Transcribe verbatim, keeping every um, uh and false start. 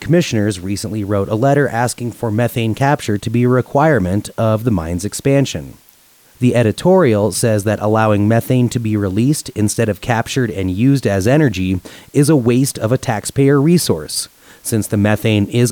Commissioners recently wrote a letter asking for methane capture to be a requirement of the mine's expansion. The editorial says that allowing methane to be released instead of captured and used as energy is a waste of a taxpayer resource, since the methane is